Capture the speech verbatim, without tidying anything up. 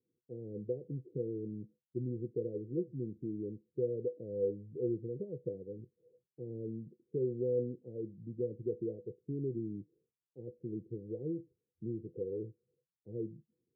and that became the music that I was listening to instead of original Garth albums. And so when I began to get the opportunity actually to write musicals, I